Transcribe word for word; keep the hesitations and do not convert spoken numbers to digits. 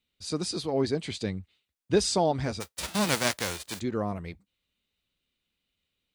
So this is always interesting. This psalm has a ton of echoes to Deuteronomy.